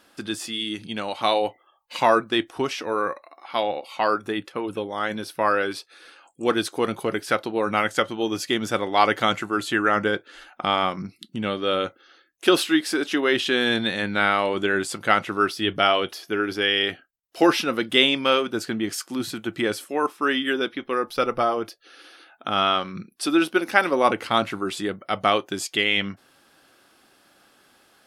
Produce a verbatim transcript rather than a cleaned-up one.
to see, you know, how hard they push or how hard they toe the line as far as what is quote unquote acceptable or not acceptable. This game has had a lot of controversy around it. Um, you know, the kill streak situation, and now there's some controversy about there's a portion of a game mode that's going to be exclusive to P S four for a year that people are upset about. Um, so there's been kind of a lot of controversy ab- about this game.